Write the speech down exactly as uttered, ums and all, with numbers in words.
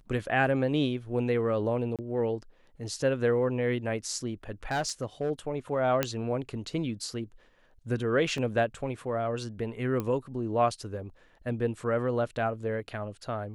But if Adam and Eve, when they were alone in the world, instead of their ordinary night's sleep, had passed the whole twenty-four hours in one continued sleep, the duration of that twenty-four hours had been irrevocably lost to them and been forever left out of their account of time.